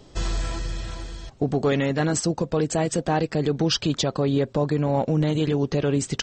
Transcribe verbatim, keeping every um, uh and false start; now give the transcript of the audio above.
U Bugojnu je danas ukop policajca Tarika Ljubuškića koji je poginuo u nedjelju u terorističkom